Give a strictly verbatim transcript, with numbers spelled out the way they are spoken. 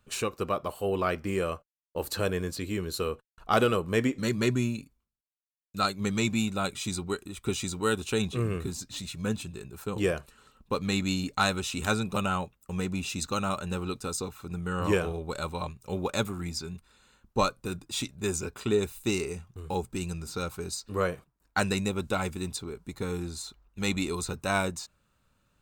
shocked about the whole idea of turning into human. So I don't know. Maybe maybe, maybe like maybe like she's aware because she's aware of the changing because mm-hmm. she she mentioned it in the film. Yeah. But maybe either she hasn't gone out, or maybe she's gone out and never looked at herself in the mirror, yeah. or whatever, or whatever reason. But the, she, there's a clear fear mm. of being on the surface, right? And they never dive into it because maybe it was her dad.